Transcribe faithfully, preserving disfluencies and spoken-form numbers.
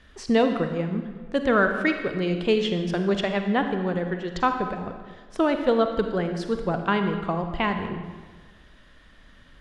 You know, Graham, that there are frequently occasions on which I have nothing whatever to talk about, so I fill up the blanks with what I may call padding.